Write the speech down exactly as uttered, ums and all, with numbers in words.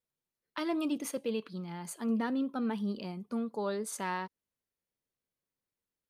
Alam niyo dito sa Pilipinas ang daming pamahiin tungkol sa